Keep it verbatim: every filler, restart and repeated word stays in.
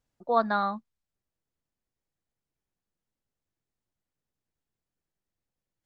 过呢？